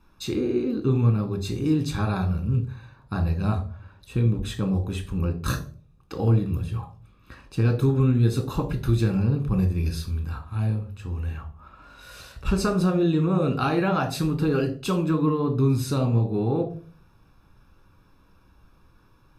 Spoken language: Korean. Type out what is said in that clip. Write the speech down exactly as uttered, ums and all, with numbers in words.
제일 응원하고 제일 잘 아는 아내가 최민복 씨가 먹고 싶은 걸 탁 떠올린 거죠. 제가 두 분을 위해서 커피 두 잔을 보내드리겠습니다. 아유, 좋으네요. 팔삼삼일 님은 아이랑 아침부터 열정적으로 눈싸움하고